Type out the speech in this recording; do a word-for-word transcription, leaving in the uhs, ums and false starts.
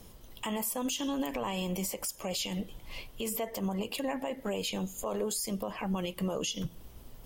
An assumption underlying this expression is that the molecular vibration follows simple harmonic motion.